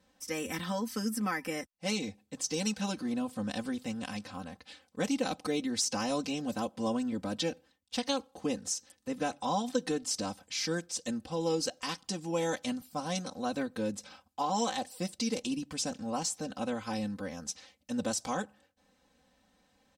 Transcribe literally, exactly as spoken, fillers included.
Today at Whole Foods Market. Hey, it's Danny Pellegrino from Everything Iconic. Ready to upgrade your style game without blowing your budget? Check out Quince. They've got all the good stuff, shirts and polos, activewear, and fine leather goods, all at fifty to eighty percent less than other high-end brands. And the best part?